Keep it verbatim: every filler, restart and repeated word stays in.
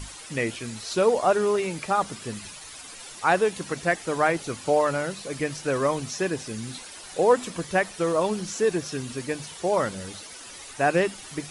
nations so utterly incompetent either to protect the rights of foreigners against their own citizens or to protect their own citizens against foreigners, that it